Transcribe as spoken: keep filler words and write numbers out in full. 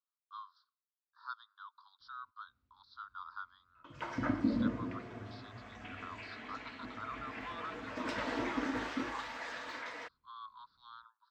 of having no culture, but also not having step up recognition to leave your house. I don't know what I'm uh, offline